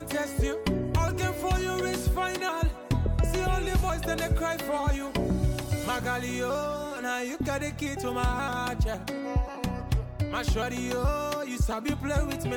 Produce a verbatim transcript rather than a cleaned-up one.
test you. All game for you is final. See all the boys then they cry for you. Magali, oh, now you got the key to my heart, yeah. My shorty, oh, you sabi play with me.